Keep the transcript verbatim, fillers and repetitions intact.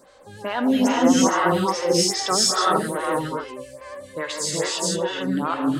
Families starts with family. Their solution not